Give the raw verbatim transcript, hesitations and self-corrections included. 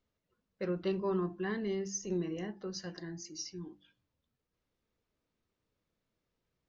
pero tengo no planes inmediatos a transición.